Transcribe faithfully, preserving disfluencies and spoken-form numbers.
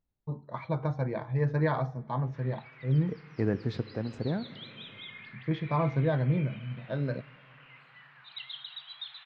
احلى بتاع سريع، هي سريعه اصلا، اتعمل سريع فاهمني. ايه ده، الفيشه بتتعمل سريعه؟ مفيش، اتعمل سريع جميله، حل.